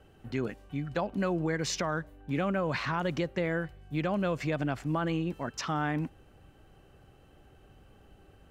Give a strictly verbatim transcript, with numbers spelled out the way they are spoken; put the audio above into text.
do it. You don't know where to start. You don't know how to get there. You don't know if you have enough money or time.